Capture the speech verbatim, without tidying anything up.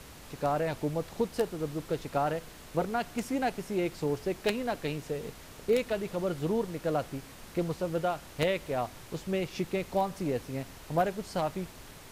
शिकार है, हुकूमत खुद से तजब्जुब का शिकार है, वरना किसी ना किसी एक सोर्स से कहीं ना कहीं से एक आधी खबर ज़रूर निकल आती कि मुसव्वदा है क्या, उसमें शिकें कौन सी ऐसी हैं। हमारे कुछ सहाफ़ी